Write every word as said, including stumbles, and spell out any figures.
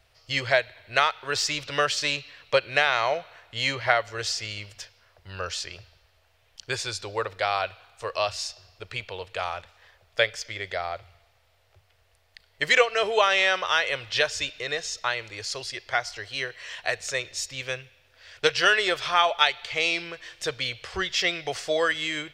You had not received mercy, but now you have received mercy. This is the word of God for us, the people of God. Thanks be to God. If you don't know who I am, I am Jesse Innes. I am the associate pastor here at Saint Stephen. The journey of how I came to be preaching before you